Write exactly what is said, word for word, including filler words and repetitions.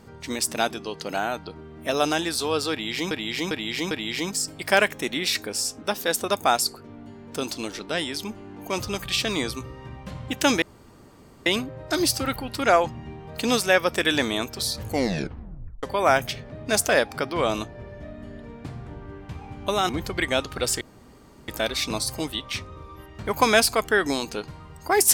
de mestrado e doutorado, ela analisou as origens, origem, origem, origens e características da festa da Páscoa, tanto no judaísmo quanto no cristianismo. E também a mistura cultural, que nos leva a ter elementos como chocolate nesta época do ano. Olá, muito obrigado por aceitar este nosso convite. Eu começo com a pergunta: quais